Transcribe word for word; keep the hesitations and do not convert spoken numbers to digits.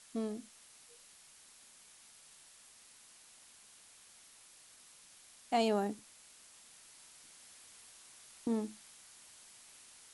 مم. ايوه. مم.